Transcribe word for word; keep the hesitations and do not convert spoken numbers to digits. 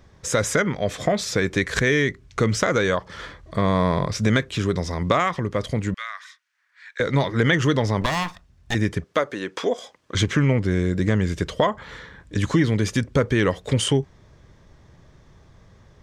SACEM, en France, ça a été créé comme ça d'ailleurs. Euh, c'est des mecs qui jouaient dans un bar, le patron du bar... Euh, non, les mecs jouaient dans un bar et n'étaient pas payés pour. J'ai plus le nom des, des gars, mais ils étaient trois. Et du coup, ils ont décidé de pas payer leur conso.